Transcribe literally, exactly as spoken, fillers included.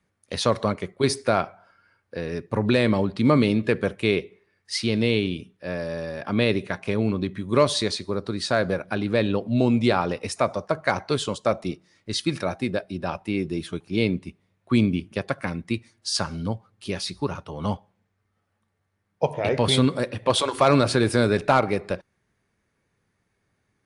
È sorto anche questo eh, problema ultimamente perché C N A eh, America, che è uno dei più grossi assicuratori cyber a livello mondiale, è stato attaccato e sono stati esfiltrati da, i dati dei suoi clienti. Quindi gli attaccanti sanno chi è assicurato o no. Okay, e, possono, quindi... e possono fare una selezione del target.